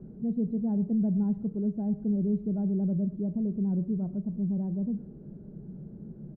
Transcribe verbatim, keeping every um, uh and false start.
नशे क्षेत्र के आदितन बदमाश को पुलिस आयुक्त के निर्देश के बाद जिला बदर किया था, लेकिन आरोपी वापस अपने घर आ गया था।